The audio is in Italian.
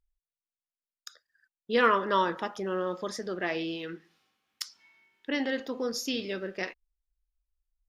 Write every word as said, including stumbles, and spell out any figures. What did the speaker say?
Io non ho, no, infatti non ho- forse dovrei prendere il tuo consiglio perché